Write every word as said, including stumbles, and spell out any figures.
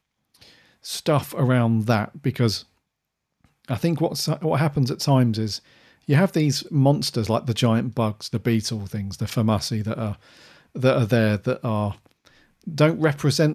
stuff around that, because I think what's, what happens at times is you have these monsters like the giant bugs, the beetle things, the Famassi that are that are there that are don't represent